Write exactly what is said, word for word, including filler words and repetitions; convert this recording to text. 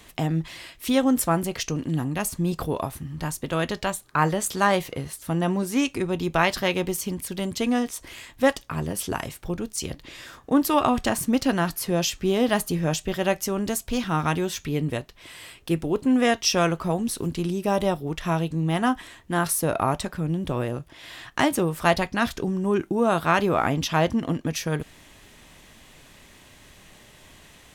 M vierundzwanzig Stunden lang das Mikro offen. Das bedeutet, dass alles live ist. Von der Musik über die Beiträge bis hin zu den Jingles wird alles live produziert. Und so auch das Mitternachtshörspiel, das die Hörspielredaktion des P H-Radios spielen wird. Geboten wird Sherlock Holmes und die Liga der rothaarigen Männer nach Sir Arthur Conan Doyle. Also Freitagnacht um null Uhr Radio einschalten und mit Sherlock